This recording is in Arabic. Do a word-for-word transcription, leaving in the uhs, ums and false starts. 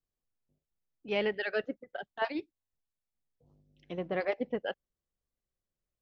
يا للدرجة دي بتتأثري؟ للدرجة دي بتتأثري؟